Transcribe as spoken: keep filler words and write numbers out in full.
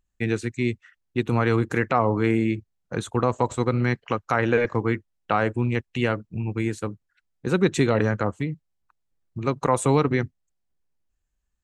ये जैसे कि ये तुम्हारी हो गई क्रेटा हो गई, स्कोडा फॉक्सवैगन में काइलैक हो गई, टाइगून या टियागून हो गई, ये सब ये सब भी अच्छी गाड़ियां हैं काफी, मतलब क्रॉसओवर भी है।